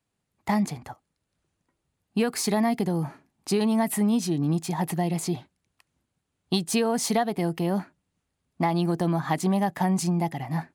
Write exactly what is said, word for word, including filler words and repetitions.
タンジェント。よく知らないけどじゅうにがつにじゅうににち発売らしい。一応調べておけよ。何事も初めが肝心だからな。